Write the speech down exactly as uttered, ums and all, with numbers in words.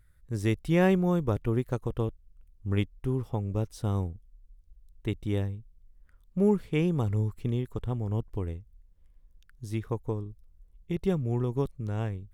যেতিয়াই মই বাতৰি কাকতত মৃত্যুৰ সংবাদ চাওঁ তেতিয়াই মোৰ সেই মানুহখিনিৰ কথা মনত পৰে যিসকল এতিয়া মোৰ লগত নাই